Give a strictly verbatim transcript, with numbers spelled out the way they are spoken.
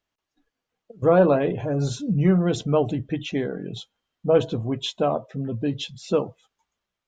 Railay has numerous multi-pitch areas, most of which start from the beach itself.